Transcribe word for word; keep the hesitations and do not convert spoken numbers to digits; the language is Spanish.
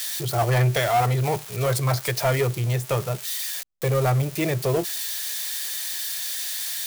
O sea, obviamente ahora mismo no es más que Xavi o Iniesta o tal, pero Lamine tiene todo